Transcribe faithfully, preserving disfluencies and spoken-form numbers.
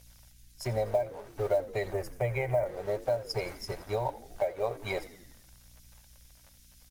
Sin embargo, durante el despegue la avioneta se incendió, cayó y explotó.